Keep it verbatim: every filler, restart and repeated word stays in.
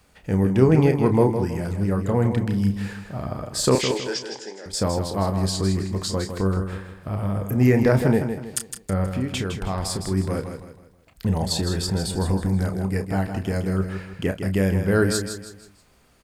And we're doing it remotely as we are going to be uh, social distancing ourselves, obviously, it looks like for uh, in the indefinite uh, future, possibly, but in all seriousness, we're hoping that we'll get back together, get again, very